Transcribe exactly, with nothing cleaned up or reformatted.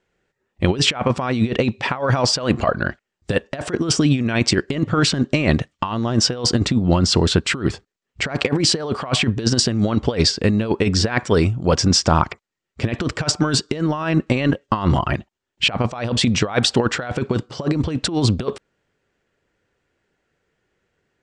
And with Shopify, you get a powerhouse selling partner that effortlessly unites your in-person and online sales into one source of truth. Track every sale across your business in one place and know exactly what's in stock. Connect with customers in-line and online. Shopify helps you drive store traffic with plug-and-play tools built